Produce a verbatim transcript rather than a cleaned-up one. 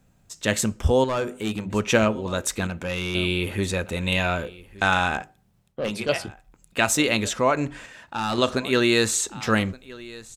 Jackson Paulo, Egan Butcher. Well, that's going to be who's out there now. Uh, oh, Ang- Gussie. Gussie, Angus Crichton, uh, Lachlan Ilias, Dream